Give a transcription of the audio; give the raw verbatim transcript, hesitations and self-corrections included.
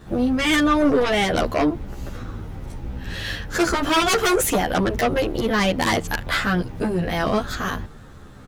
มีแม่ต้องดูแลแล้วก็คือคุณพ่อก็เพิ่งเสียแล้วมันก็ไม่มีรายได้จากทางอื่นแล้วอะค่ะ